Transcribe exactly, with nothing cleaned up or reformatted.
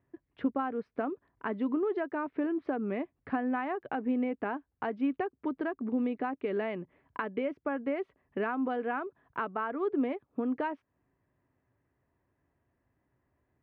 छुपा रुस्तम आ जुगनू जकाँ फिल्म सबमे खलनायक अभिनेता अजीतक पुत्रक भूमिका केलनि आ देश परदेश, राम बलराम आ बारूदमे हुनका